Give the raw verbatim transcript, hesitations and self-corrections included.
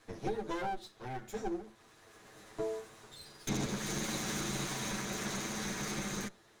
And here goes layer two.